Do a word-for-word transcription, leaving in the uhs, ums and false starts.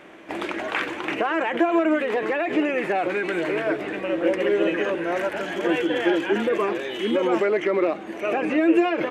Sir ಅಡ್ಡ ಬರಬೇಡಿ sir, ಕೆಳಗಿದ್ದೀರಿ sir. Mobile camera sir.